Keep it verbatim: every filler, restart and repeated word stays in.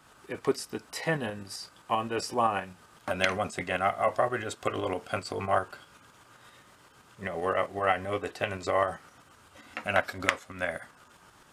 it puts the tenons on this line. And there, once again, I'll probably just put a little pencil mark, you know, where I, where I know the tenons are, and I can go from there.